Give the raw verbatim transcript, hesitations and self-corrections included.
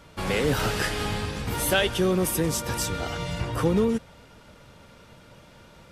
明白。最強の戦士たちはこの